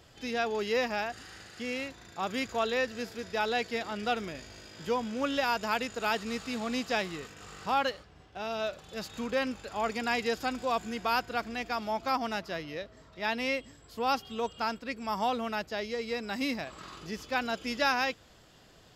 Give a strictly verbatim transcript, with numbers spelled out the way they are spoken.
है वो ये है कि अभी कॉलेज विश्वविद्यालय के अंदर में जो मूल्य आधारित राजनीति होनी चाहिए, हर स्टूडेंट ऑर्गेनाइजेशन को अपनी बात रखने का मौका होना चाहिए, यानी स्वस्थ लोकतांत्रिक माहौल होना चाहिए, ये नहीं है, जिसका नतीजा है